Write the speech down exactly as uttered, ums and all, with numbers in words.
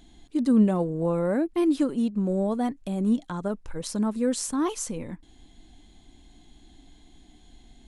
You do no work and you eat more than any other person of your size here.